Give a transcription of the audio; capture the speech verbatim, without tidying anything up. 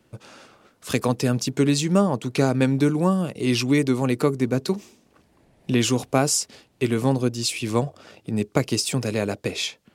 fréquenter un petit peu les humains, en tout cas même de loin, et jouer devant les coques des bateaux. Les jours passent, et le vendredi suivant, il n'est pas question d'aller à la pêche.